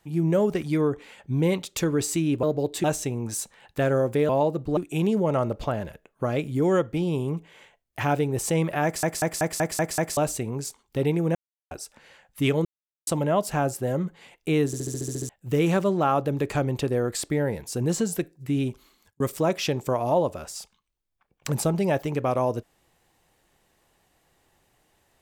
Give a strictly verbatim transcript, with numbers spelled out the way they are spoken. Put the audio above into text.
You know that you're meant to receive available to blessings that are available to all the blessings to anyone on the planet, right? You're a being having the same X, X, X, X, X, X, X blessings that anyone else has. The only someone else has them is they have allowed them to come into their experience. And this is the, the reflection for all of us. And something I think about all the